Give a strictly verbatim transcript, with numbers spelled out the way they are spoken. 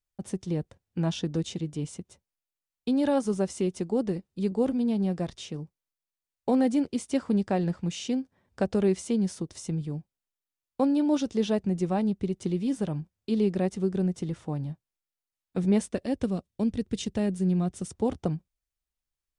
двадцать лет, нашей дочери десять. И ни разу за все эти годы Егор меня не огорчил. Он один из тех уникальных мужчин, которые все несут в семью. Он не может лежать на диване перед телевизором или играть в игры на телефоне. Вместо этого он предпочитает заниматься спортом